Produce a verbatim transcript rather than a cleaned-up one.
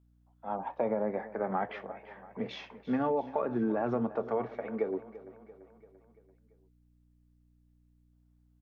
أنا محتاج أراجع كده معاك شوية. ماشي، مين هو القائد اللي هزم التتار في عين جالوت؟